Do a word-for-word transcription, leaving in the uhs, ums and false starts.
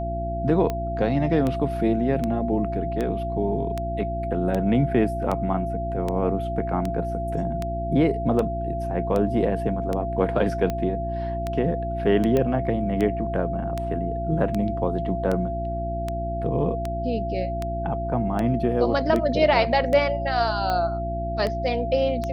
देखो कहीं ना कहीं उसको फेलियर ना बोल करके उसको एक लर्निंग फेज आप मान सकते हो और उस पर काम कर सकते हैं। ये मतलब साइकोलॉजी ऐसे मतलब आपको एडवाइस करती है कि फेलियर ना कहीं नेगेटिव टर्म है आपके लिए, लर्निंग पॉजिटिव टर्म है। तो ठीक है, आपका माइंड जो है तो मतलब मुझे रादर देन परसेंटेज